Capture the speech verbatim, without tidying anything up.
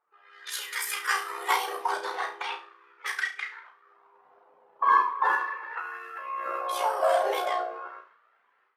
きっと世界を羨むことなんてなかったのに、今日は雨だ。